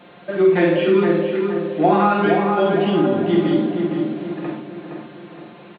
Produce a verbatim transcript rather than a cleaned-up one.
You can choose one hundred fourteen D B.